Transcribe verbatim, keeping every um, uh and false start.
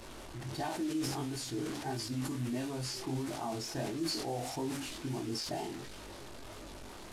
The Japanese understood as we could never school ourselves or hope to understand.